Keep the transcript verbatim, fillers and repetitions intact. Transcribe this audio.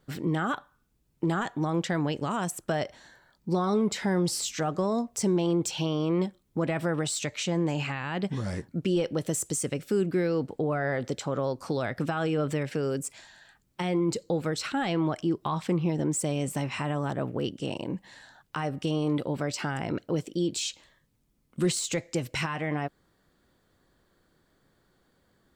not, not long-term weight loss, but long-term struggle to maintain whatever restriction they had, right. be it with a specific food group or the total caloric value of their foods. And over time, what you often hear them say is, I've had a lot of weight gain. I've gained over time with each restrictive pattern I've